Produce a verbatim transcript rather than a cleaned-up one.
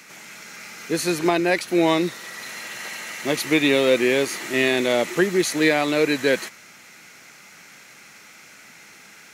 This is my next one, next video that is, and uh, previously I noted that